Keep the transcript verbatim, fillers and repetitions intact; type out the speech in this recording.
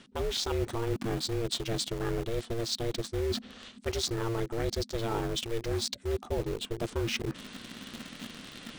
Are some kind person would suggest a remedy for this state of things, for just now my greatest desire is to be dressed in accordance with the fashion.